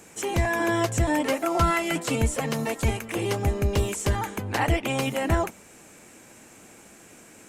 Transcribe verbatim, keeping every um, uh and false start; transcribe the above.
Tiyata da ruwa yake san da ke kai mun nisa, na daɗe da na